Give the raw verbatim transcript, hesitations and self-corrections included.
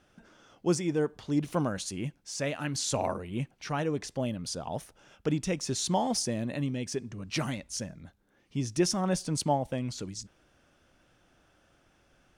was either plead for mercy, say, I'm sorry, try to explain himself, but he takes his small sin and he makes it into a giant sin. He's dishonest in small things, so he's